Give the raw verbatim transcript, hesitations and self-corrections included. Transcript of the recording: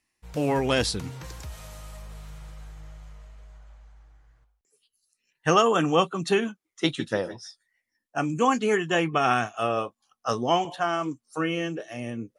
or lesson. Hello and welcome to Teacher Tales. I'm joined here today by uh, a longtime friend and